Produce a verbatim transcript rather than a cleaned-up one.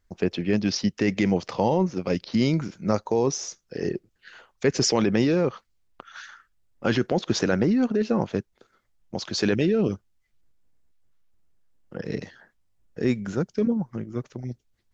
En fait, tu viens de citer Game of Thrones, Vikings, Narcos. Et en fait, ce sont les meilleurs. Ah, je pense que c'est la meilleure déjà, en fait. Je pense que c'est les meilleurs. Ouais. Exactement, exactement.